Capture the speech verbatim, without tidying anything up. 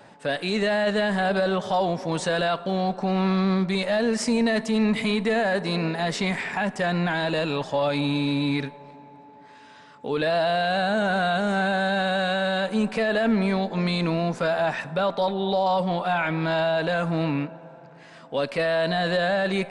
فإذا ذهب الخوف سلقوكم بألسنة حداد أشحة على الخير أولئك لم يؤمنوا فأحبط الله أعمالهم وكان ذلك